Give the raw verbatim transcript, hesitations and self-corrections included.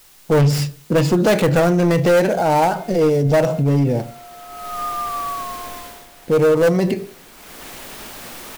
Pues resulta que acaban de meter a eh, Darth Vader. Pero lo han metido...